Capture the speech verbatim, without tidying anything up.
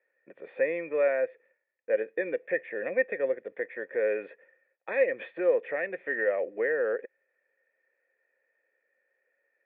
It's the same glass that is in the picture. And I'm going to take a look at the picture because I am still trying to figure out where